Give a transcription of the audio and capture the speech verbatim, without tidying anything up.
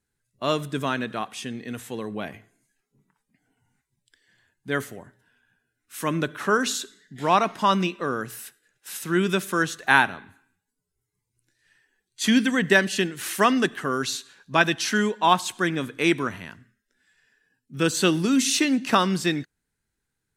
of divine adoption in a fuller way. Therefore, from the curse brought upon the earth through the first Adam, to the redemption from the curse by the true offspring of Abraham, the solution comes in